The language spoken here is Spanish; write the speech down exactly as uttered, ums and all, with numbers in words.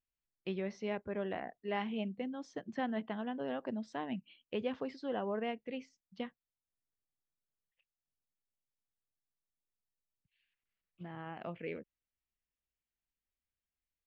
Y yo decía, pero la, la gente no, se- o sea, no están hablando de algo que no saben. Ella fue hizo su labor de actriz, ya. Nada, horrible.